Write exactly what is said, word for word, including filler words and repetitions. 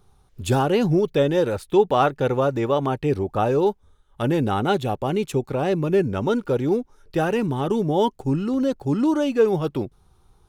જ્યારે હું તેને રસ્તો પાર કરવા દેવા માટે રોકાયો અને નાના જાપાની છોકરાએ મને નમન કર્યું ત્યારે મારું મોં ખુલ્લુને ખુલ્લું રહી ગયું હતું.